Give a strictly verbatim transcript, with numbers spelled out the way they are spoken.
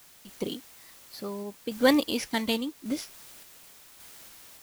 three. So pig one is containing this